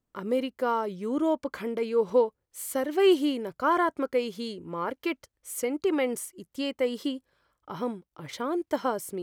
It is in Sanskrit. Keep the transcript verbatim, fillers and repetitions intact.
अमेरिकायूरोप्खण्डयोः सर्वैः नकारात्मकैः मार्केट् सेण्टिमेण्ट्स् इत्येतैः अहम् अशान्तः अस्मि।